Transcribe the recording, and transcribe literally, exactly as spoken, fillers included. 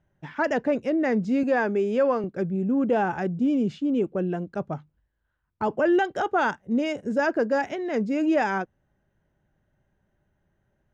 Haɗa kan 'yan Najeriya mai yawan ƙabilu da addini shi ne ƙwallon ƙafa. A ƙwallon ƙafa ne za ka ga 'yan Najeriya a